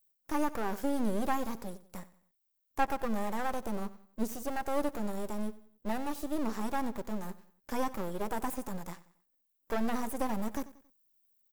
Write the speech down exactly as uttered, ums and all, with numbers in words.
かや子は不意にイライラと言った。貴子が現れても西島とエリコの間に何のひびも入らぬことがかや子を苛立たせたのだ。こんなはずではなかった。